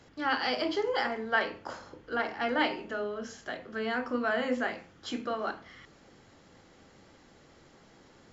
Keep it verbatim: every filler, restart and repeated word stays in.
yeah I actually I like co~ like I like those like vanilla cone but then it's like cheaper what